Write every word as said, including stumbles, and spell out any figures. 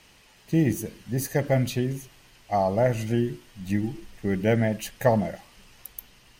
These discrepancies are largely due to a damaged corner.